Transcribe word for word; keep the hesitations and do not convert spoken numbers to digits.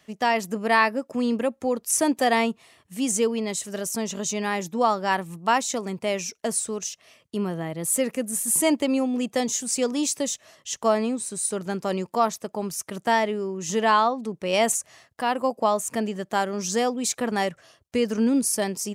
Capitais de Braga, Coimbra, Porto, Santarém, Viseu e nas federações regionais do Algarve, Baixo Alentejo, Açores e Madeira. Cerca de sessenta mil militantes socialistas escolhem o sucessor de António Costa como secretário-geral do P S, cargo ao qual se candidataram José Luís Carneiro, Pedro Nuno Santos e